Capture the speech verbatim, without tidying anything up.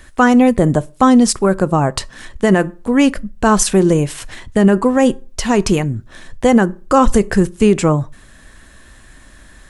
finer than the finest work of art, than a Greek bas-relief, than a great Titian, than a Gothic cathedral.